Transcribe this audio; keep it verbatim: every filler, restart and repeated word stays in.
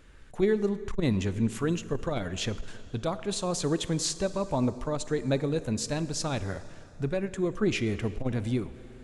Queer little twinge of infringed proprietorship. The doctor saw Sir Richmond step up on the prostrate megalith and stand beside her, the better to appreciate her point of view.